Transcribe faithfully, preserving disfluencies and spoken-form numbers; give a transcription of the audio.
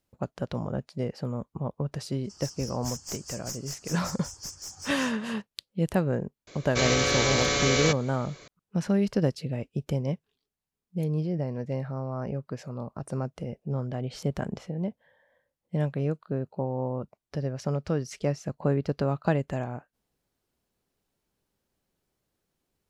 かった友達で、その、まあ、私だけが思っていたらあれですけどいや多分お互いにそう思っているような、まあ、そういう人たちがいてね。でにじゅう代の前半はよくその集まって飲んだりしてたんですよね。でなんかよくこう例えばその当時付き合ってた恋人と別れたら